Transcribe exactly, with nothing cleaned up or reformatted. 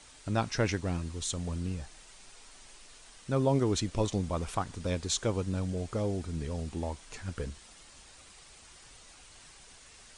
and that treasure ground was somewhere near. No longer was he puzzled by the fact that they had discovered no more gold in the old log cabin.